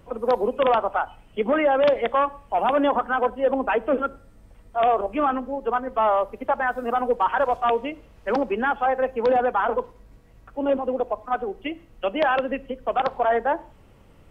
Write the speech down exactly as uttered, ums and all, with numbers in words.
गुरुत्व देवा कथा किभली भाव एक अभावन घटना घटी दायित्व रोगी मान जो चिकित्सा आसको बाहर बसा हो बिना सहायता किभली भाव बाहर को नहीं गोटे प्रश्न उठी जदि यार ठीक तदारख कराइटा